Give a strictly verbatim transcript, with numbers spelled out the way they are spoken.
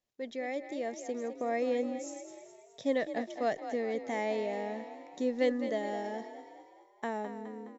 majority of Singaporeans cannot afford to retire given the um